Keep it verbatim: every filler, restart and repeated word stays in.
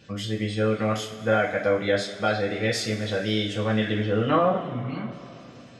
doncs, divisió d'honors de categories base, diguéssim, és a dir, juvenil divisió d'honor, mm-hmm.